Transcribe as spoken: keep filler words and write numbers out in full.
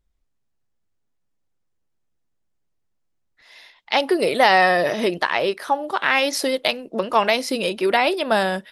An cứ nghĩ là hiện tại không có ai suy đang vẫn còn đang suy nghĩ kiểu đấy, nhưng mà